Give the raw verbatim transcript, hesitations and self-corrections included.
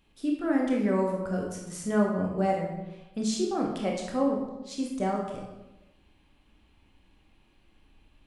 Keep her under your overcoat so the snow won't wet her, and she won't catch cold. She's delicate.